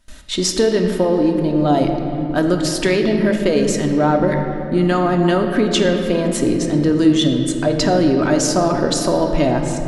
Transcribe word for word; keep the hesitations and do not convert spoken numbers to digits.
She stood in full evening light. I looked straight in her face, and Robert, you know I'm no creature of fancies and delusions. I tell you, I saw her soul pass.